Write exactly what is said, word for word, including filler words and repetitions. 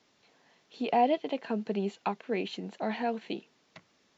He added that the company's operations are healthy.